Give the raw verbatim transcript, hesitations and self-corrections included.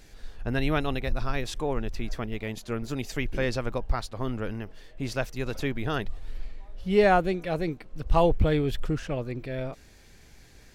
And then he went on to get the highest score in a T twenty against her, and there's only three players ever got past one hundred, and he's left the other two behind. Yeah, I think I think the power play was crucial. I think uh,